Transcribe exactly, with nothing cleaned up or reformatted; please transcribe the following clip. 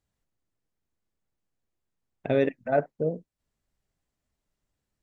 A ver, el gato.